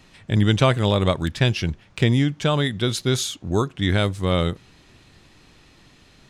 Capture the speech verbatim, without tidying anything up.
And you've been talking a lot about retention. Can you tell me, does this work? Do you have... Uh